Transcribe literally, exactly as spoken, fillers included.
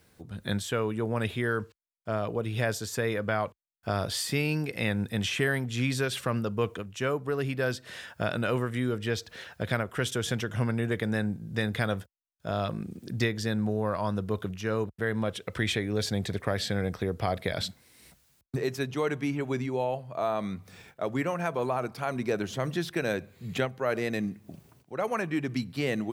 And so you'll want to hear uh, what he has to say about uh, seeing and, and sharing Jesus from the book of Job. Really, he does uh, an overview of just a kind of Christocentric hermeneutic, and then then kind of um, digs in more on the book of Job. Very much appreciate you listening to the Christ-Centered and Clear podcast. It's a joy to be here with you all. Um, uh, we don't have a lot of time together, so I'm just going to jump right in. And what I want to do to begin